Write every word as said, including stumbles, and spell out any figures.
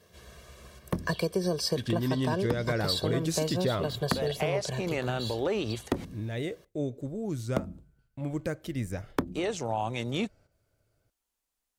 Aquest és el cercle fatal que són empeses les nacions democràtiques. Naye okubuuza mu butakkiriza